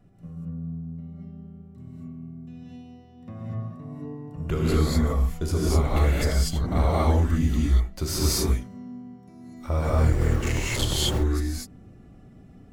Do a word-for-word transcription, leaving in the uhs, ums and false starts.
Dozing Off is a podcast where I'll read you to sleep. I read stories.